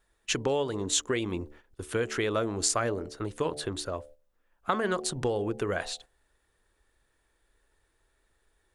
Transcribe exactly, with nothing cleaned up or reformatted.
Bawling and screaming, the fir tree alone was silent, and he thought to himself, "Am I not to bawl with the rest?"